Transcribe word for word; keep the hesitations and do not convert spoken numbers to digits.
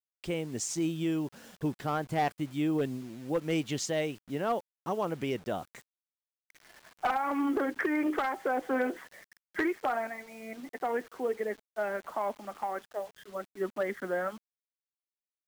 came to see you, who contacted you, and what made you say, you know, I want to be a duck? Um, the recruiting process is pretty fun. I mean, it's always cool to get a, a call from a college coach who wants you to play for them.